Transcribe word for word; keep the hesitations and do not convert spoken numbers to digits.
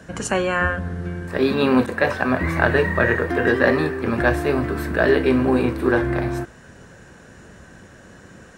Itu sayang. Saya ingin mengucapkan selamat bersara kepada Doktor Razani. Terima kasih untuk segala ilmu yang dicurahkan.